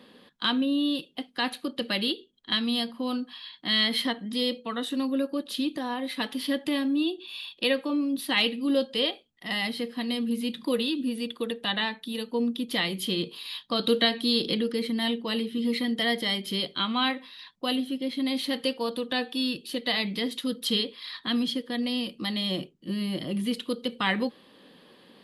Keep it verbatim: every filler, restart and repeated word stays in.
আমি এক কাজ করতে পারি। আমি এখন আহ, সাথ- যে পড়াশোনাগুলো করছি তার সাথে সাথে আমি এরকম সাইটগুলোতে আহ, সেখানে ভিজিট করি, ভিজিট করে তারা কীরকম কি চাইছে, কতটা কি এডুকেশনাল কোয়ালিফিকেশন তারা চাইছে, আমার কোয়ালিফিকেশনের সাথে কতটা কি সেটা অ্যাডজাস্ট হচ্ছে, আমি সেখানে মানে এক্সিস্ট করতে পারবো।